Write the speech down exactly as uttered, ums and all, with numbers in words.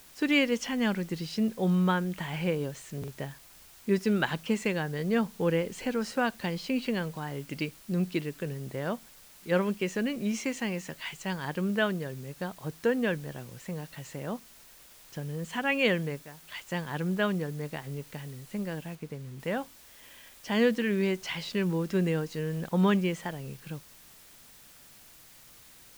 수리엘의 찬양으로 들으신 온맘 다해였습니다. 요즘 마켓에 가면요, 올해 새로 수확한 싱싱한 과일들이 눈길을 끄는데요. 여러분께서는 이 세상에서 가장 아름다운 열매가 어떤 열매라고 생각하세요? 저는 사랑의 열매가 가장 아름다운 열매가 아닐까 하는 생각을 하게 되는데요. 자녀들을 위해 자신을 모두 내어주는 어머니의 사랑이 그렇고